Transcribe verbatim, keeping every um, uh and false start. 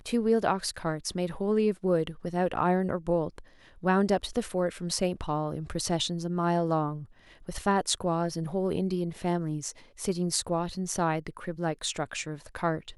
Two-wheeled ox carts made wholly of wood, without iron or bolt, wound up to the fort from Saint Paul in processions a mile long, with fat squaws and whole Indian families sitting squat inside the crib-like structure of the cart.